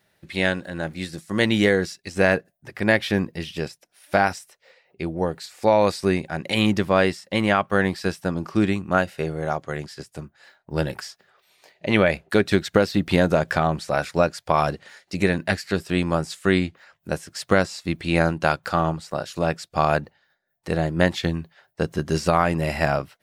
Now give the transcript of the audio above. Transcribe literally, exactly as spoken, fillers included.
V P N, and I've used it for many years, is that the connection is just fast. It works flawlessly on any device, any operating system, including my favorite operating system, Linux. Anyway, go to expressvpn.com slash LexPod to get an extra three months free. That's expressvpn.com slash LexPod. Did I mention that the design they have